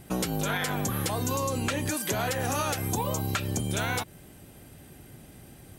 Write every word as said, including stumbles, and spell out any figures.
Damn. My little niggas got it hot. Damn.